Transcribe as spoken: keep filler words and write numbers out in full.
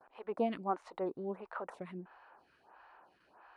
He began at once to do all he could for him.